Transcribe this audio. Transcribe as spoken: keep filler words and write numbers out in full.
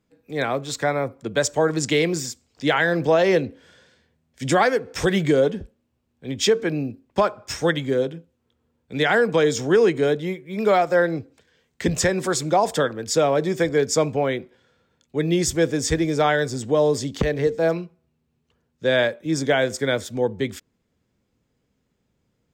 you know, just kind of the best part of his game is the iron play. And if you drive it pretty good and you chip and putt pretty good and the iron play is really good, you, you can go out there and contend for some golf tournaments. So I do think that at some point when Neesmith is hitting his irons as well as he can hit them, that he's a guy that's going to have some more big